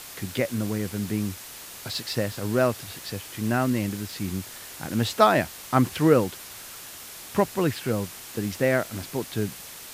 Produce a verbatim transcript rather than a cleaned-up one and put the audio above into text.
could get in the way of him being a success, a relative success between now and the end of the season at the Mestalla. I'm thrilled, properly thrilled that he's there, and I spoke to